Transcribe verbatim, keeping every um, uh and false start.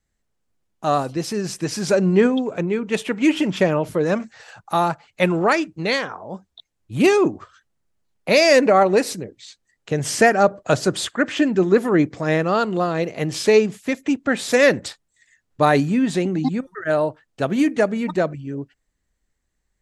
Uh, this is this is a new a new distribution channel for them. Uh, and right now, you and our listeners can set up a subscription delivery plan online and save fifty percent by using the U R L w w w